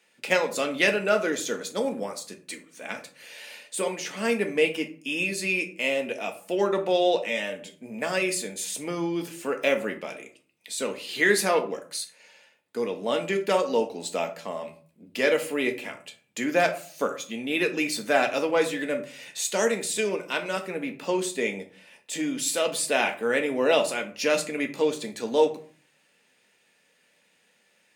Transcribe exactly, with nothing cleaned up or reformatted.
accounts on yet another service. No one wants to do that. So I'm trying to make it easy and affordable and nice and smooth for everybody. So here's how it works. Go to lunduke dot locals dot com, get a free account. Do that first. You need at least that. Otherwise, you're going to, starting soon, I'm not going to be posting to Substack or anywhere else. I'm just going to be posting to local.